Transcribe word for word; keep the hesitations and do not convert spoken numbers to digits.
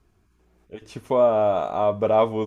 É tipo a, a Bravo